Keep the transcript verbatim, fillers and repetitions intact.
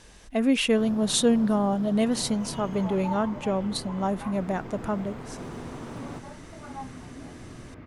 Every shilling was soon gone, and ever since I've been doing odd jobs and loafing about the publics.